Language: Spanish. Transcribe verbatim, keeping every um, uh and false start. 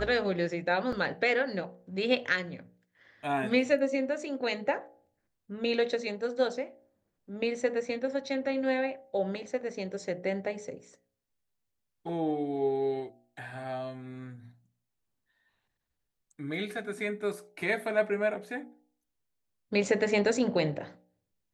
de julio, sí, estábamos mal, pero no, dije año. Año. mil setecientos cincuenta, mil ochocientos doce, mil setecientos ochenta y nueve o mil setecientos setenta y seis. Uh, um, mil setecientos, ¿qué fue la primera opción? mil setecientos cincuenta.